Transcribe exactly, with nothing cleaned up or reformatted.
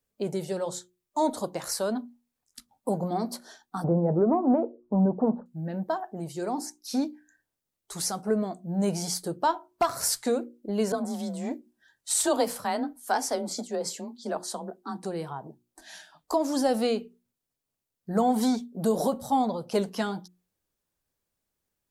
et des violences entre personnes augmentent indéniablement, mais on ne compte même pas les violences qui, tout simplement, n'existent pas parce que les individus se réfrènent face à une situation qui leur semble intolérable. Quand vous avez l'envie de reprendre quelqu'un